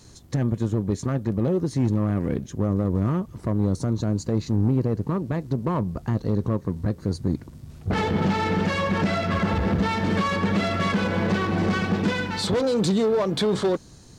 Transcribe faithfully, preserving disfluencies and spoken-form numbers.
temperatures will be slightly below the seasonal average. Well, there we are. From your Sunshine Station, me at eight o'clock, back to Bob at eight o'clock for Breakfast Beat. Swinging to you on two forty.